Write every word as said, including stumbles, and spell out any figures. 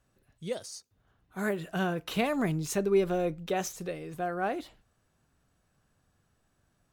Yes. All right, uh, Cameron, you said that we have a guest today. Is that right?